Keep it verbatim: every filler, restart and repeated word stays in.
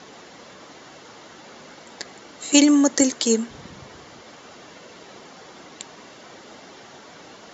фильм мотыльки